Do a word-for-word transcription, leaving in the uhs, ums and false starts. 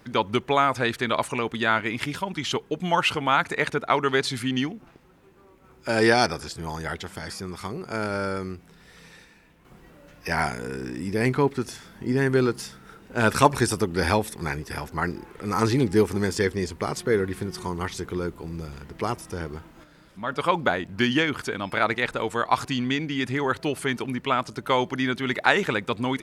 dat De Plaat heeft in de afgelopen jaren een gigantische opmars gemaakt. Echt het ouderwetse vinyl. Uh, ja, dat is nu al een jaartje of vijftien aan de gang. Uh, ja, uh, iedereen koopt het. Iedereen wil het. Uh, het grappige is dat ook de helft, nou niet de helft, maar een aanzienlijk deel van de mensen heeft niet eens een plaatspeler. Die vindt het gewoon hartstikke leuk om de, de platen te hebben. Maar toch ook bij de jeugd. En dan praat ik echt over achttien min die het heel erg tof vindt om die platen te kopen. Die natuurlijk eigenlijk dat nooit